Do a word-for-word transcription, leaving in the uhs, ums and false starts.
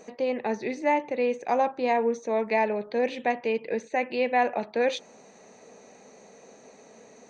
esetén az üzletrész alapjául szolgáló törzsbetét összegével a törzs